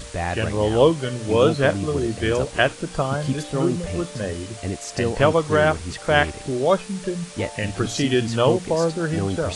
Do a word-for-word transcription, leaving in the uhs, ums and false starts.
bad General right now. Logan was at Louisville at the time this movement was made, and, it's still and telegraphed the fact to Washington, Yet and proceeded no farther himself.